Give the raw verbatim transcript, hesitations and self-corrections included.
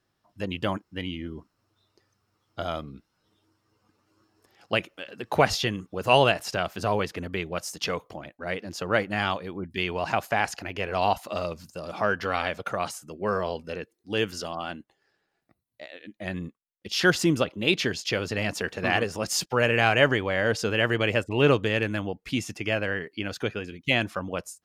then you don't, then you, um, like the question with all that stuff is always going to be, what's the choke point, right? And so right now it would be, well, how fast can I get it off of the hard drive across the world that it lives on? And, and it sure seems like nature's chosen answer to that mm-hmm. is let's spread it out everywhere so that everybody has a little bit, and then we'll piece it together, you know, as quickly as we can from what's